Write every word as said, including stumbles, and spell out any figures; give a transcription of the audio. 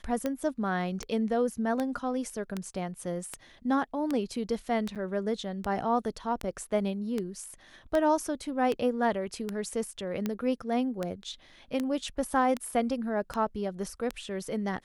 presence of mind in those melancholy circumstances, not only to defend her religion by all the topics then in use, but also to write a letter to her sister in the Greek language, in which, besides sending her a copy of the Scriptures in that